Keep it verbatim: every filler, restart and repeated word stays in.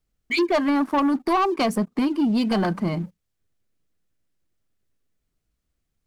नहीं कर रहे हैं फॉलो तो हम कह सकते हैं कि ये गलत है।